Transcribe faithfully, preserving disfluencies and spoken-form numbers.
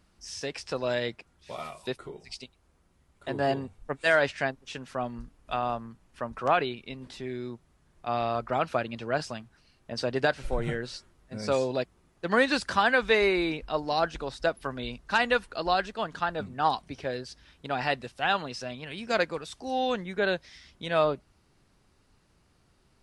six to like wow, fifteen, cool. sixteen. Cool, and then cool. from there, I transitioned from um, from karate into uh, ground fighting, into wrestling. And so I did that for four years. And nice. so like the Marines was kind of a, a logical step for me, kind of a logical and kind of mm. not, because, you know, I had the family saying, you know, you got to go to school and you got to, you know,